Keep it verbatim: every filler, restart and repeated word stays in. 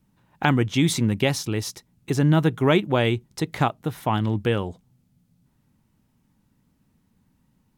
And reducing the guest list is another great way to cut the final bill.